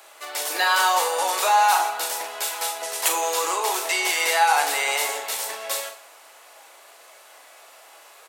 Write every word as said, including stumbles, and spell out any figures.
naomba turudiane.